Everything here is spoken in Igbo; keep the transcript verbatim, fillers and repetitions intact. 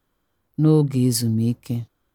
n'oge ezumike.